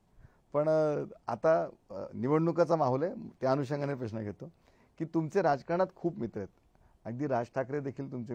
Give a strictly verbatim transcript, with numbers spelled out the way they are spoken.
पण आता निवडणुकाचा माहोल आहे, त्या अनुषंगाने प्रश्न घेतो की तुमचे राजकारणात खूप मित्र आहेत, अगदी राज ठाकरे देखील तुमचे